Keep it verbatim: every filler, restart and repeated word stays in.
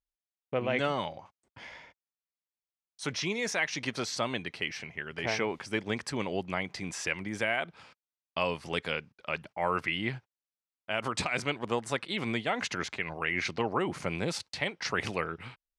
But like no. So Genius actually gives us some indication here. They okay. show because they link to an old nineteen seventies ad of like a an R V advertisement where it's like even the youngsters can raise the roof in this tent trailer.